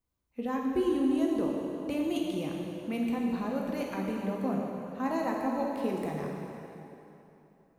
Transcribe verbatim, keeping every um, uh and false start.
Rugby union ᱫᱚ ᱴᱮᱢᱮᱡ ᱜᱮᱭᱟ, ᱢᱮᱱᱠᱷᱟᱱ ᱵᱷᱟᱨᱚᱛ ᱨᱮ ᱟᱹᱰᱤ ᱞᱚᱜᱚᱱ ᱦᱟᱨᱟ ᱨᱟᱠᱟᱵᱚᱜ ᱠᱷᱮᱞ ᱠᱟᱱᱟ ᱾